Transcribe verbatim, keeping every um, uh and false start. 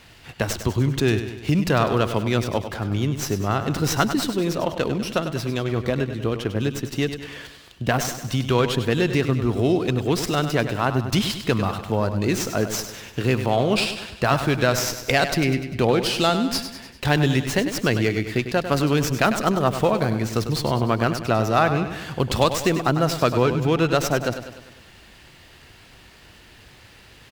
Das berühmte Hinter- oder von mir aus auch Kaminzimmer. Interessant ist übrigens auch der Umstand, deswegen habe ich auch gerne die Deutsche Welle zitiert, dass die Deutsche Welle, deren Büro in Russland ja gerade dicht gemacht worden ist, als Revanche dafür, dass R T Deutschland keine Lizenz mehr hier gekriegt hat, was übrigens ein ganz anderer Vorgang ist, das muss man auch nochmal ganz klar sagen, und trotzdem anders vergolten wurde, dass halt das